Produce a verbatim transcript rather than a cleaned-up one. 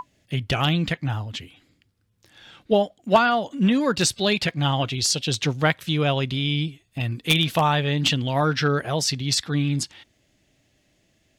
A dying technology. Well, while newer display technologies such as DirectView L E D and eighty-five inch and larger L C D screens